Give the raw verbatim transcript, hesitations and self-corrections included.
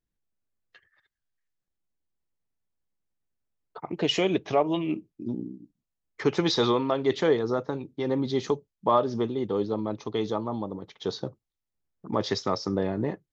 Kanka şöyle, Trabzon kötü bir sezonundan geçiyor ya, zaten yenemeyeceği çok bariz belliydi. O yüzden ben çok heyecanlanmadım açıkçası maç esnasında yani.